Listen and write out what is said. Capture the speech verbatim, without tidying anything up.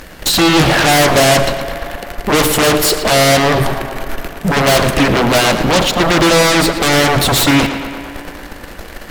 see how that reflects on the amount of people that watch the videos and to see